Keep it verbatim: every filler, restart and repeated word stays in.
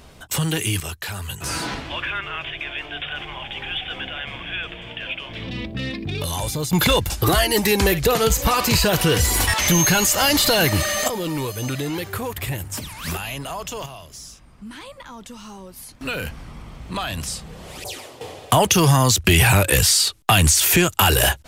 von der Eva Kamens. Orkanartige Winde treffen auf die Küste mit einem Höhepunkt der Sturm. Raus aus dem Club, rein in den McDonald's Party Shuttle. Du kannst einsteigen, aber nur, wenn du den McCode kennst. Mein Autohaus. Mein Autohaus? Nö, meins. Autohaus B H S. Eins für alle.